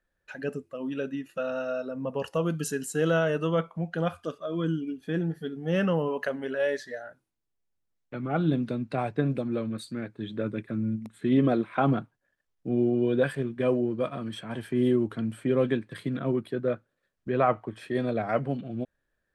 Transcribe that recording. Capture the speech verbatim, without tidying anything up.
الحاجات الطويلة دي، فلما برتبط بسلسلة يا دوبك ممكن اخطف اول فيلم فيلمين وما بكملهاش يعني. يا معلم ده انت هتندم لو ما سمعتش ده ده كان في ملحمة، وداخل جو بقى مش عارف ايه، وكان في راجل تخين قوي كده بيلعب كوتشينة، لعبهم